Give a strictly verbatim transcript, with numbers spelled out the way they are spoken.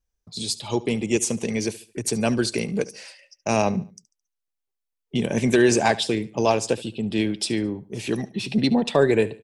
just hoping to get something as if it's a numbers game. But, um, you know, I think there is actually a lot of stuff you can do to, if you're, if you can be more targeted,